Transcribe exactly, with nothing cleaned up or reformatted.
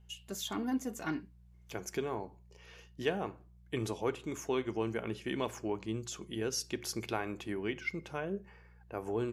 Das schauen wir uns jetzt an. Ganz genau. Ja, in unserer heutigen Folge wollen wir eigentlich wie immer vorgehen. Zuerst gibt es einen kleinen theoretischen Teil. Da wollen